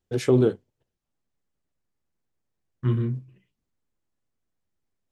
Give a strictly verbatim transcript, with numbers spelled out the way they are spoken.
Yaş oluyor. Hı hı.